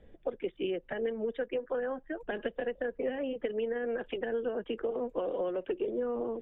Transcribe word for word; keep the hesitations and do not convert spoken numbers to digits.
porque si están en mucho tiempo de ocio, va a empezar esa ansiedad y terminan al final los chicos o, o los pequeños